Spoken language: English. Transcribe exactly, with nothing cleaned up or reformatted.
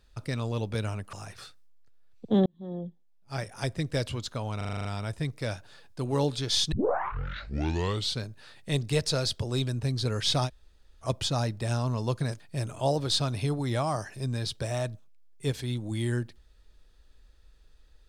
in a little bit on a life. Mm-hmm. I, I think that's what's going on. I think uh, the world just snips with us and, and gets us believing things that are side, upside down or looking at, and all of a sudden here we are in this bad, iffy, weird